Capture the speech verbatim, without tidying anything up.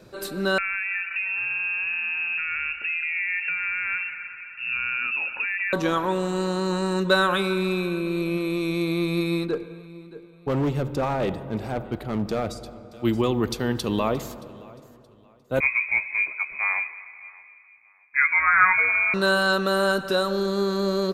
When we have died and have become dust, we will return to life. That